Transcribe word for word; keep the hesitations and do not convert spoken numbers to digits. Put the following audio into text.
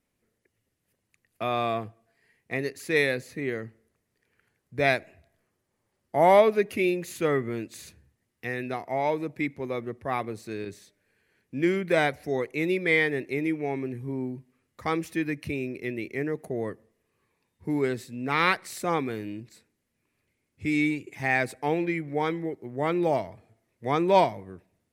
Uh, and it says here that all the king's servants and the, all the people of the provinces knew that for any man and any woman who comes to the king in the inner court who is not summoned, he has only one one law, one law,